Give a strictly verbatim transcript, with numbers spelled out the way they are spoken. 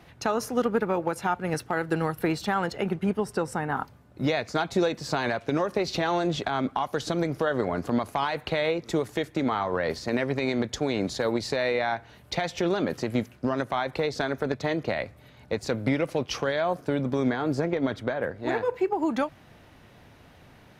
Tell us a little bit about what's happening as part of the North Face Challenge, and can people still sign up? Yeah, it's not too late to sign up. The North Face Challenge um, offers something for everyone, from a five K to a fifty mile race and everything in between. So we say uh, test your limits. If you've run a five K, sign up for the ten K. It's a beautiful trail through the Blue Mountains. It doesn't get much better. Yeah. What about people who don't